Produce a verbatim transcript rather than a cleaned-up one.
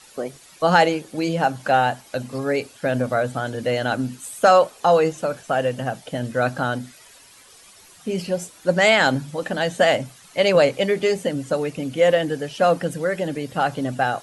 Well, Heidi, we have got a great friend of ours on today, and I'm so always so excited to have Ken Druck on. He's just the man. What can I say? Anyway, introduce him so we can get into the show, because we're going to be talking about